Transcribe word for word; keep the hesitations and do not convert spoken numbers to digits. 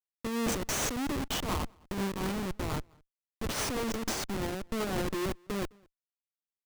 There is a single shop in Lion Block which sells a small variety of books.